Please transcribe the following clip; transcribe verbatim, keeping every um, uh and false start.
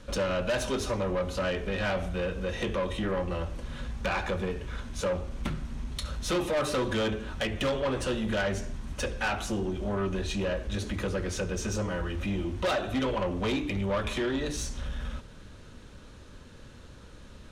Uh, that's what's on their website. They have the, the hippo here on the back of it. So, so far so good. I don't want to tell you guys to absolutely order this yet, just because, like I said, this isn't my review. But if you don't want to wait and you are curious,